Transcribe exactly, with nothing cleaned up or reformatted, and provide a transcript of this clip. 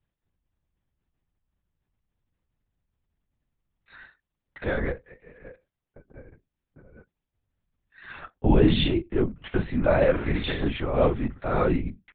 Cara, hoje eu, tipo assim, na época a gente era jovem e tal, e